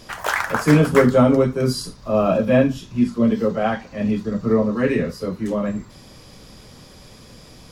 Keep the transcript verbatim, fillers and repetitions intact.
As soon as we're done with this uh, event, he's going to go back and he's going to put it on the radio. So if you want to